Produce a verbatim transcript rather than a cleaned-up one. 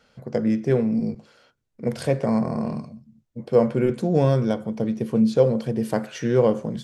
En comptabilité, on, on traite un, un peu, un peu de tout, hein, de la comptabilité fournisseur, on traite des factures, fournisseurs.